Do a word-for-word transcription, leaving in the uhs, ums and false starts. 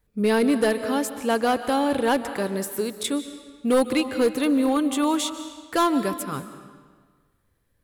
میانہِ درخاست لگاتار رد کرنہٕ سۭتۍ چھُ نوکری خٲطرٕ میون جوش کم گژھان۔